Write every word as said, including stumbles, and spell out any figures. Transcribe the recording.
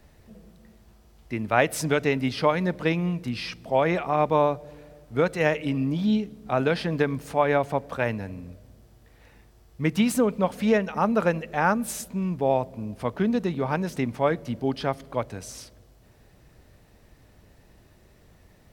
Den Weizen wird er in die Scheune bringen, die Spreu aber wird er in nie erlöschendem Feuer verbrennen. Mit diesen und noch vielen anderen ernsten Worten verkündete Johannes dem Volk die Botschaft Gottes.